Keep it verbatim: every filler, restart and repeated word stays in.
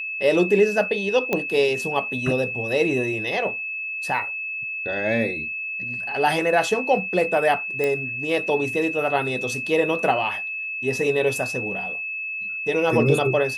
Él utiliza ese apellido porque es un apellido de poder y de dinero. O sea, Ok. a la generación completa de, ap- de nieto, bisnieto y tataranieto, si quiere, no trabaja. Y ese dinero está asegurado. Tiene una Tiene un, fortuna por su- encima.